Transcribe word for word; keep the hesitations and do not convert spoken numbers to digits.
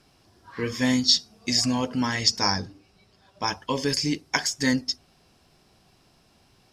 Revenge is not my style, but obviously accident